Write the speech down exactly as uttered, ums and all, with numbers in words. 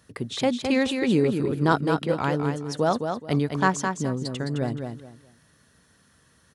It could shed tears for you if it would not make your eyelids swell and your classic nose turn red.